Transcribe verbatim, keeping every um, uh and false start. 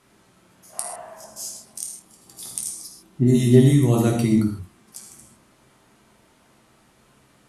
He really was a king.